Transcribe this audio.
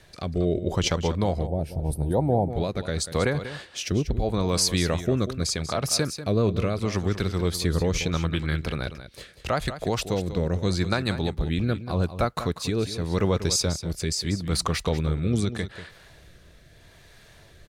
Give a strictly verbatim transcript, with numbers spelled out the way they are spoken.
Або у хоча б одного вашого знайомого була така історія, що ви поповнили свій рахунок на сім-картці, але одразу ж витратили всі гроші на мобільний інтернет. Трафік коштував дорого, з'єднання було повільним, але так хотілося вирватися у цей світ безкоштовної музики,